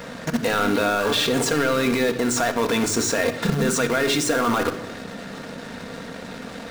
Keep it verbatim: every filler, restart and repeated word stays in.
And uh, she had some really good, insightful things to say. It's like right as she said them, I'm like,